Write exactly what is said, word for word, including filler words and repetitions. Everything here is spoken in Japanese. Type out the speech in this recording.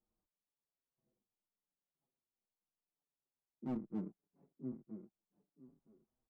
うんうん。うんうん。うんうん。